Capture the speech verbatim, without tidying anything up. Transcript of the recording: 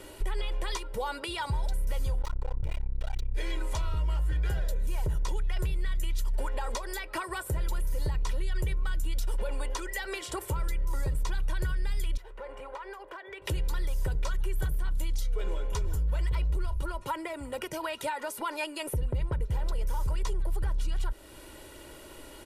Turn it a lip one be a mouse, then you walk up get informer fidel. Yeah, put them in a ditch, coulda run like a Russell. We still a claim the baggage when we do damage to foreign brain splatter on the lid. Twenty-one out of the clip, my lick a Glock is a savage. When I pull up, pull up on them, no get away car, just one yang yang. Still remember the time when you talk, how you think we forgot you shot.